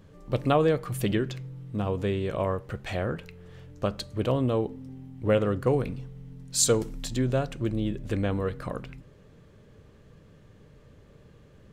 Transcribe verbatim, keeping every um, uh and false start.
But now they are configured, now they are prepared, but we don't know where they're going. So to do that, we need the memory card.